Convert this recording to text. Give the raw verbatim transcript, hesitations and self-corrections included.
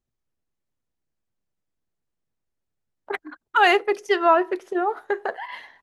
Ouais, effectivement, effectivement.